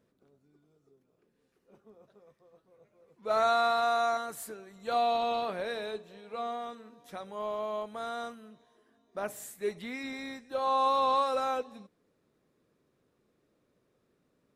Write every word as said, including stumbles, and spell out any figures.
وصل یا هجران تماماً بستگی دارد